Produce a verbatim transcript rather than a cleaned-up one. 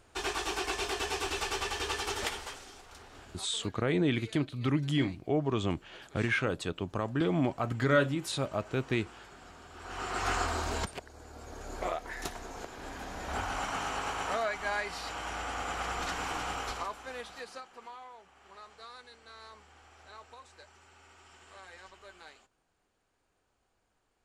с Украиной или каким-то другим образом решать эту проблему, отгородиться от этой